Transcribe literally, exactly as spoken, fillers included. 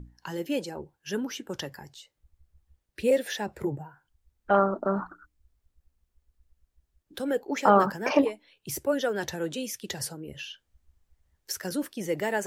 ale wiedział, że musi poczekać. Pierwsza próba. O, o. Tomek usiadł o. na kanapie i spojrzał na czarodziejski czasomierz. Wskazówki zegara